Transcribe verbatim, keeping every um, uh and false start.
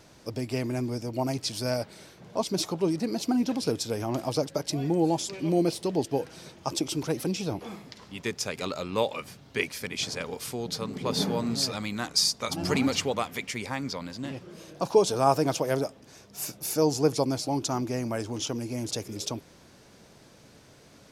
a big game and then with the one eighties there. I also missed a couple of, you didn't miss many doubles though today. I was expecting more lost, more missed doubles, but I took some great finishes out. You did take a, a lot of big finishes out, what, four ton plus ones? I mean, that's that's pretty much what that victory hangs on, isn't it? Yeah. Of course it is. I think that's what you have. Phil's lived on this long time game where he's won so many games taking his ton.